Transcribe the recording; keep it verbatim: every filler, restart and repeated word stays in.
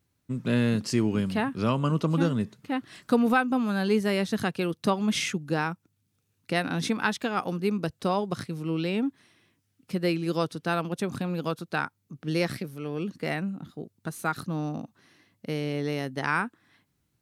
ציורים. זה האמנות המודרנית. כן. כמובן במונליזה יש לך כאילו תור משוגע, כן? אנשים אשכרה עומדים בתור בחבלולים, כדי לראות אותה, למרות שהם יכולים לראות אותה בלי החבלול, כן? אנחנו פסחנו אה, לידה.